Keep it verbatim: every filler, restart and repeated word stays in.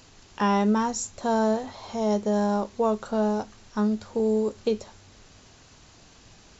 I must had worked onto it.